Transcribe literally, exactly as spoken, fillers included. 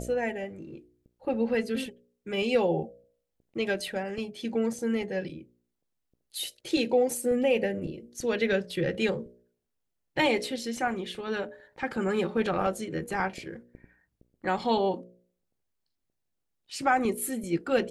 司外的你会不会就是没有那个权利替公司内的你替公司内的你做这个决定？但也确实像你说的，他可能也会找到自己的价值，然后是把你自己个体